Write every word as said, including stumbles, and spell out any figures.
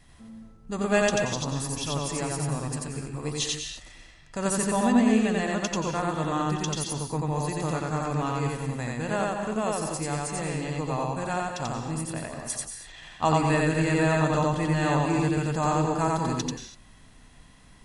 Dobro večer, poštovani slušalci, ja sam Gorica Filipović. Kada se pomene ime nemačkog rano-romantičarskog kompozitora Karla Marije von Webera, prva asocijacija je njegova opera Čarobni strelac. Ali Weber je veoma doprineo i repertoaru katoličke